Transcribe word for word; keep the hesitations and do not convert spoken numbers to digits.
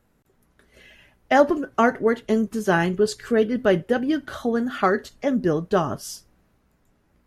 Album artwork and design was created by W. Cullen Hart and Bill Doss.